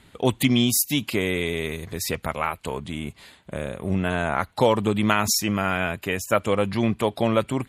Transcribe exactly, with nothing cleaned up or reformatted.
ottimisti che si è parlato di eh, un accordo di massima che è stato raggiunto con la Turchia.